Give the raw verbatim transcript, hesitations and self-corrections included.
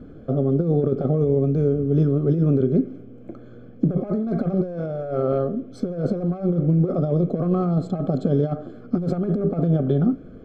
அங்கே வந்து ஒரு தகவல் வந்து வெளியில் வெளியில் வந்திருக்கு. இப்போ பார்த்திங்கன்னா கடந்த சில சில மாதங்களுக்கு முன்பு, அதாவது கொரோனா ஸ்டார்ட் ஆச்சா இல்லையா, அந்த சமயத்தில் பார்த்திங்க அப்படின்னா